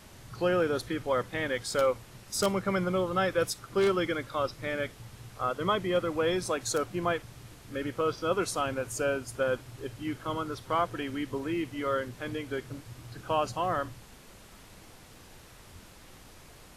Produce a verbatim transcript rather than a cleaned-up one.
clearly those people are panicked. So someone coming in the middle of the night, that's clearly going to cause panic. Uh, there might be other ways, like so if you might maybe post another sign that says that if you come on this property, we believe you are intending to, to cause harm.